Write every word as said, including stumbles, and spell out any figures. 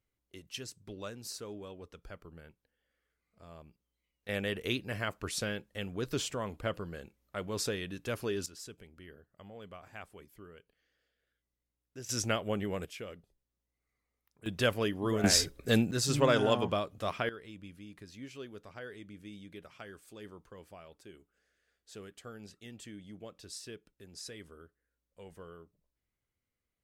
it just blends so well with the peppermint. Um, and at eight and a half percent, and with a strong peppermint, I will say it definitely is a sipping beer. I'm only about halfway through it. This is not one you want to chug. It definitely ruins. Right. And this is what no. I love about the higher A B V, because usually with the higher A B V, you get a higher flavor profile too. So it turns into you want to sip and savor over